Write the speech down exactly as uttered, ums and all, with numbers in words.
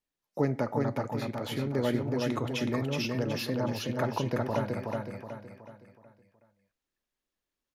Cuenta con la participación de varios músicos chilenos de la escena musical contemporánea.